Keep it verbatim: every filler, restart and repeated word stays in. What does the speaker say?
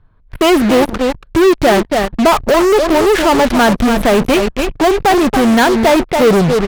Facebook, Twitter বা অন্য কোনো সমাজ মাধ্যম সাইটে কোম্পানিটির নাম টাইপ করুন।